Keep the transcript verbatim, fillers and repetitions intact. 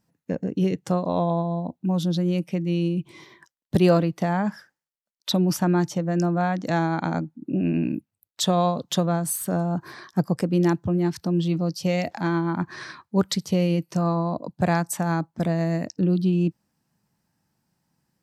je to o, možno, že niekedy prioritách, čomu sa máte venovať a, a čo, čo vás ako keby naplňa v tom živote a určite je to práca pre ľudí,